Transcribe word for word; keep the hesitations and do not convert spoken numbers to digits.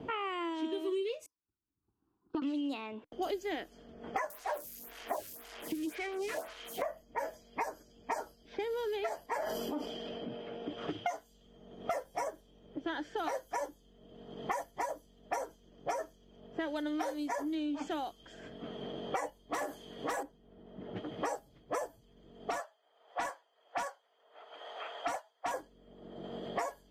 Ciekawe Dominion. What is it? Can you show me? Show Mummy. Is that a sock? Is that one of Mummy's new socks?